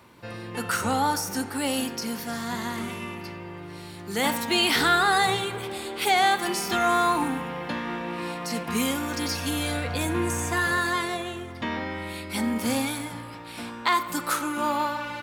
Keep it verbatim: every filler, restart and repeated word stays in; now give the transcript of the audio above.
Across the great divide, left behind heaven's throne, to build it here inside. And there at the cross